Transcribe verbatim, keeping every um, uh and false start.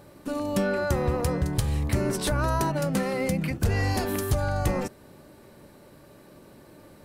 the world, 'cause trying to make a difference